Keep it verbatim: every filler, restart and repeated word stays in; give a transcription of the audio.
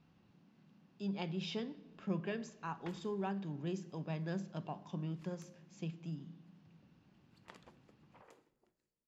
In addition, programs are also run to raise awareness about commuters' safety.